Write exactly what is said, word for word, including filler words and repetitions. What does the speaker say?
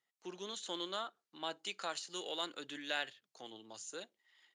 Kurgunun sonuna maddi karşılığı olan ödüller konulması